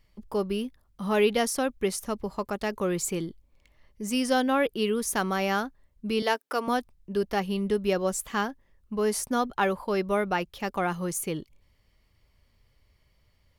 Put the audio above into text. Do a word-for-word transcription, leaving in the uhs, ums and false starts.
কবি হৰিদাসৰ পৃষ্ঠপোষকতা কৰিছিল, যিজনৰ ইৰুসামায়া বিলাক্কমত দুটা হিন্দু ব্যৱস্থা বৈষ্ণৱ আৰু শৈৱৰ ব্যাখ্যা কৰা হৈছিল।